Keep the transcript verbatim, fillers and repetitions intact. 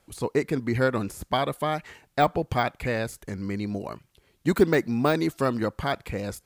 so it can be heard on Spotify, Apple Podcasts, and many more. You can make money from your podcast